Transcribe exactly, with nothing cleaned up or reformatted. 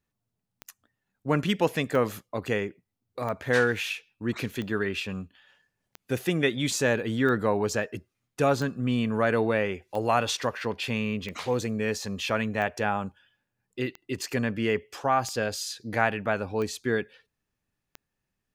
when people think of, okay, uh, parish reconfiguration, the thing that you said a year ago was that it doesn't mean right away a lot of structural change and closing this and shutting that down. It, it's going to be a process guided by the Holy Spirit.